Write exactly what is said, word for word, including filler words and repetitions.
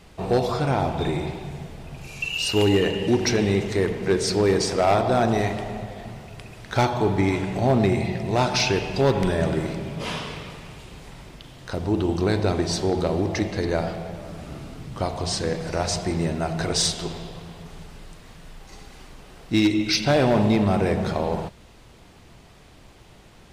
ohrabri svoje učenike pred svoje stradanje, kako bi oni lakše podneli kad budu gledali svoga učitelja kako se raspinje na krstu. I šta je on njima rekao?